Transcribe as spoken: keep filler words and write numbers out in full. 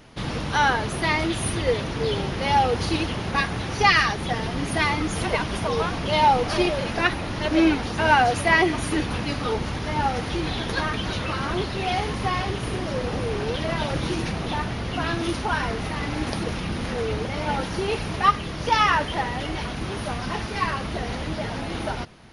二三四五六七八，下沉三四五六七八，嗯，二三四五六七八，旁边三四五六七八，方块三四五六七八，下沉两只手，下沉两只手。